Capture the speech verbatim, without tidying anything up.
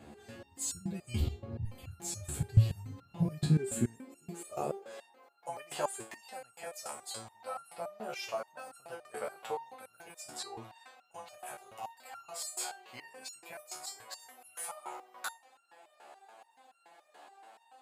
zünde ich eine Kerze für dich an. Heute für Eva. Und wenn ich auch für dich eine Kerze anzünden darf, dann schreib mir einfach eine Bewertung oder eine Rezension unter Apple Podcast. Hier ist die Kerze zunächst für Eva.